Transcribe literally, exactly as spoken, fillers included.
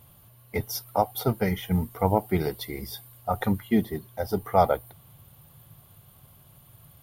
Its observation probabilities are computed as a product.